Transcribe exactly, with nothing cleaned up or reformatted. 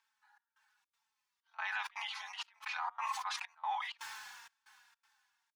Leider bin ich mir nicht im Klaren, was genau ich will.